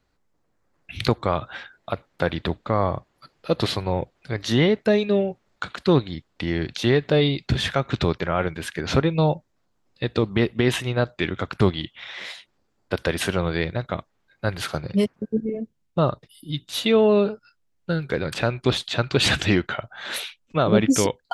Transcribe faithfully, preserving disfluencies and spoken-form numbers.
とかあったりとか、あとその、自衛隊の格闘技っていう自衛隊都市格闘っていうのがあるんですけど、それの、えっと、ベ、ベースになっている格闘技だったりするので、なんか、なんですかね。えー、まあ、一応、なんかでもちゃんとし、ちゃんとしたというか、まあ割と、